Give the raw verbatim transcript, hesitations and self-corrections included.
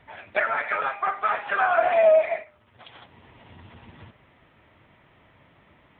Director of Professional!